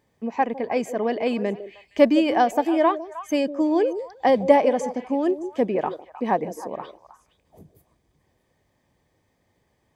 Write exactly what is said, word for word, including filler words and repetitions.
المحرك الأيسر والأيمن كبيرة صغيرة سيكون الدائرة ستكون كبيرة بهذه الصورة.